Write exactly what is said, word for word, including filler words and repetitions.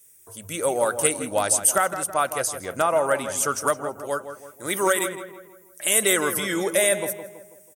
B O R K E Y. Subscribe to this podcast if you have not already. Just search Rebel Report and leave a rating and a review. And before